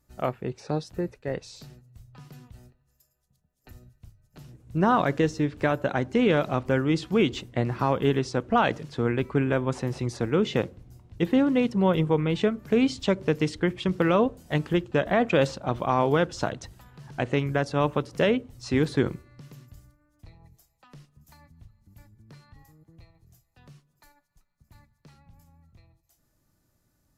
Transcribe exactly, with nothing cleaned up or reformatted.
of exhausted gas. Now I guess you've got the idea of the reed switch and how it is applied to a liquid level sensing solution. If you need more information, please check the description below and click the address of our website. I think that's all for today. See you soon.